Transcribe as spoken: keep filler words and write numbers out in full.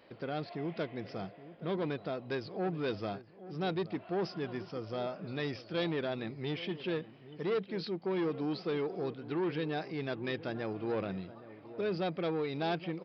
Veteranskih utakmica, nogometa bez obveza, zna biti posljedica za neistrenirane mišiće, rijetki su koji odustaju od druženja i nadmetanja u dvorani. To je zapravo i način